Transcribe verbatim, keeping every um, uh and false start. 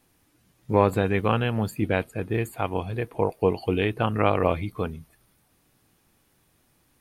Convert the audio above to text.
وازدگان مصیبت زده سواحل پر غلغله تان را راهی کنید.